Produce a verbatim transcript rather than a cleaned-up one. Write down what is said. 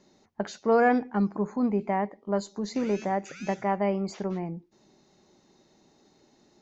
exploren en profunditat les possibilitats de cada instrument.